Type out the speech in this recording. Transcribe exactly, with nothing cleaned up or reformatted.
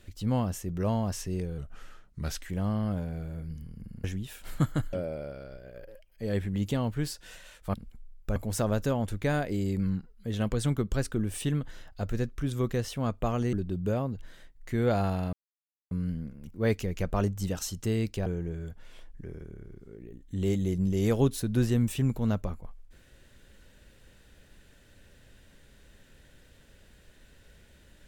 effectivement assez blanc, assez euh, masculin, euh, juif, euh, et républicain en plus, enfin pas conservateur en tout cas, et, et j'ai l'impression que presque le film a peut-être plus vocation à parler de Bird que à, ouais, qu'à, qu'à parler de diversité, qu'à le, le, le, les, les, les héros de ce deuxième film qu'on n'a pas, quoi.